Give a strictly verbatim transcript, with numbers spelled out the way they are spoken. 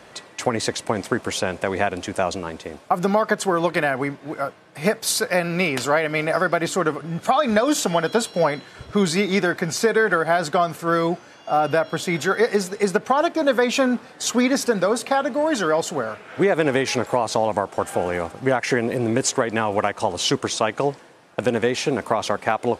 twenty-six point three percent that we had in two thousand nineteen. Of the markets we're looking at, we uh, hips and knees, right? I mean, everybody sort of probably knows someone at this point who's e- either considered or has gone through uh, that procedure. Is, is the product innovation sweetest in those categories or elsewhere? We have innovation across all of our portfolio. We're actually in, in the midst right now of what I call a super cycle of innovation across our capital